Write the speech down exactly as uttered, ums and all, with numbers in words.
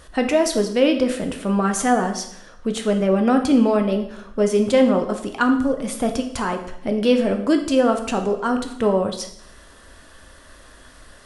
Her dress was very different from Marcella's, which when they were not in mourning was in general of the ample aesthetic type and gave her a good deal of trouble out of doors.